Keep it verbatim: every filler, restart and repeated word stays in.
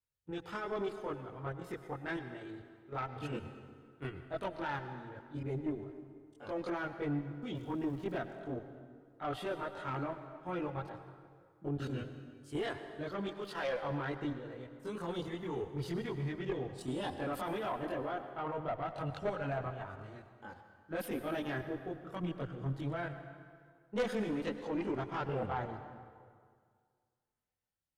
นึกภาพว่ามีคนแบบประมาณยี่สิบคนนั่งอยู่ในลานประชุมแล้วตรงกลางมีแบบอีเวนต์อยู่ตรงกลางเป็นผู้หญิงคนหนึ่งที่แบบถูกเอาเชือกมัดเท้าแล้วห้อยลงมาจากบนพื้นเชี่ยแล้วก็มีผู้ชายเอาไม้ตีอะไรเงี้ยซึ่งเขามีชีวิตอยู่มีชีวิตอยู่มีชีวิตอยู่เชี่ยแต่เราฟังไม่ออกแต่ว่าเอาเราแบบว่าทำโทษอะไรบางอย่างอะไรเงี้ยแล้วสื่อก็รายงานปุ๊บปุ๊บก็มีเปิดเผยความจริงว่าเนี่ยคือหนึ่งในเจ็ดคนที่ถูกลักพาตัวไป